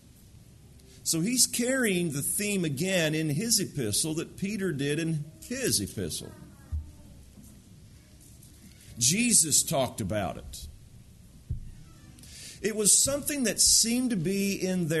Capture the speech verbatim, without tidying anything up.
So he's carrying the theme again in his epistle that Peter did in his epistle. Jesus talked about it. It was something that seemed to be in their